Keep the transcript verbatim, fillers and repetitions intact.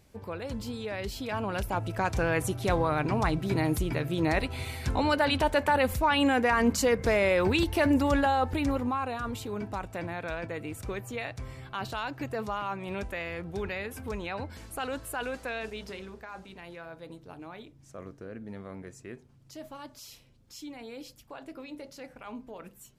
Colegii, și anul ăsta a picat, zic eu, numai bine în zi de vineri. O modalitate tare faină de a începe weekendul. Prin urmare am și un partener de discuție. Așa, câteva minute bune, spun eu. Salut, salut D J Luca, bine ai venit la noi. Salutări, bine v-am găsit. Ce faci? Cine ești? Cu alte cuvinte, ce hram porți?